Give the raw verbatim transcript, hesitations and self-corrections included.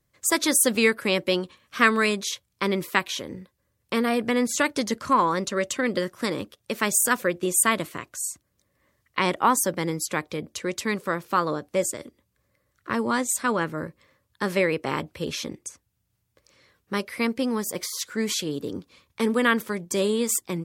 such as severe cramping, hemorrhage, and infection, and I had been instructed to call and to return to the clinic if I suffered these side effects. I had also been instructed to return for a follow-up visit. I was, however, a very bad patient. My cramping was excruciating and went on for days and